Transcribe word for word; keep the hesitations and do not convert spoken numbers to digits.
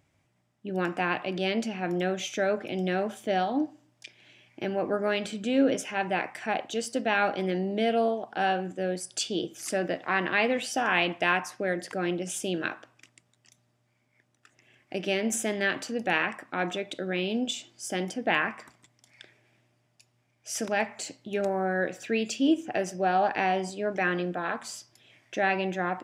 You want that, again, to have no stroke and no fill. And what we're going to do is have that cut just about in the middle of those teeth, so that on either side, that's where it's going to seam up. Again, send that to the back. Object Arrange, Send to Back. Select your three teeth as well as your bounding box. Drag and drop